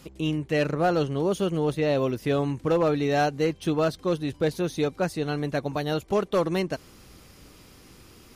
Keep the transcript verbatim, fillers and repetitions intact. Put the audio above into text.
Intervalos nubosos, nubosidad de evolución, probabilidad de chubascos dispersos y ocasionalmente acompañados por tormentas.